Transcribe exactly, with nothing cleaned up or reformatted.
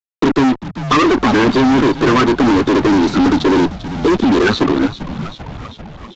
അവരുടെ പരാജയങ്ങളുടെ ഉത്തരവാദിത്തം ഏറ്റെടുക്കാൻ വിസമ്മതിച്ചതിൽ എനിക്ക് നിരാശ തോന്നി.